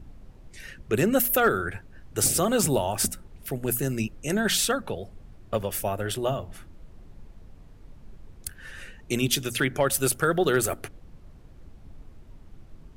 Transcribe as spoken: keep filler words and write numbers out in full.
But in the third, the son is lost from within the inner circle of a father's love. In each of the three parts of this parable, there is a